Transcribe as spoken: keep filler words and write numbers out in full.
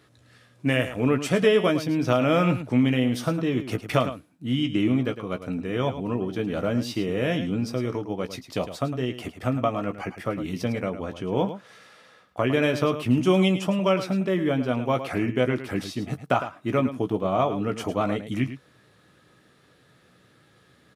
네, 오늘 최대의 관심사는 국민의힘 선대위 개편 이 내용이 될 것 같은데요. 오늘 오전 열한 시에 윤석열 후보가 직접 선대위 개편 방안을 발표할 예정이라고 하죠. 관련해서 김종인 총괄 선대위원장과 결별을 결심했다. 이런 보도가 오늘 조간에 일